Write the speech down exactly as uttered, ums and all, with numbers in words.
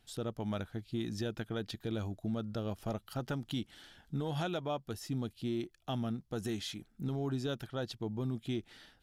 سره په مرخه کې زیاته کړه چې کله حکومت دغه فرق ختم کړي نو هله به په سیمه کې امن پځې شي. نو موږ زیاته کړه چې په بنو کې